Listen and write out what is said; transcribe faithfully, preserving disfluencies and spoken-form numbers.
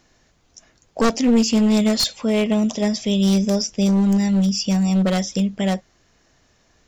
Cuatro misioneros fueron transferidos de una misión en Brasil para